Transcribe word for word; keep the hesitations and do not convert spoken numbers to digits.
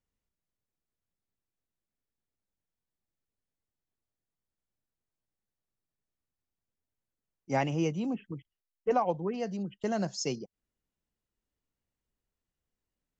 يعني هي دي مش مشكله عضويه، دي مشكله نفسيه.